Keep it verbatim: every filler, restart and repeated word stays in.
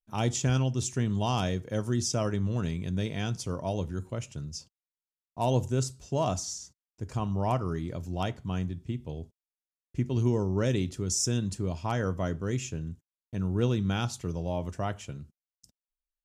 I channel the stream live every Saturday morning, and they answer all of your questions. All of this plus the camaraderie of like-minded people, people who are ready to ascend to a higher vibration and really master the law of attraction.